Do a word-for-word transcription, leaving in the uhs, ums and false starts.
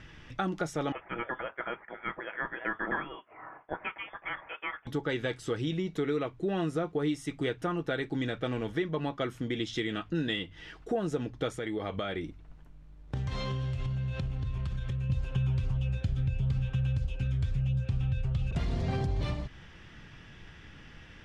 Amka salama kutoka idhaa ya Kiswahili, toleo la kwanza kwa hii siku ya tano tarehe kumi na tano Novemba mwaka elfu mbili ishirini na nne. Kwanza muktasari wa habari.